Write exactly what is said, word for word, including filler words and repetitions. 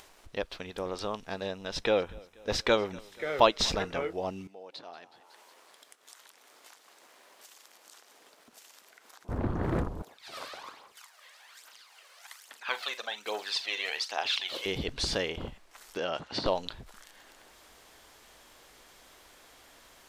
Yep, twenty dollars on, and then let's go. Let's go and go. fight Slender go. one more time. Hopefully the main goal of this video is to actually hear him say the song.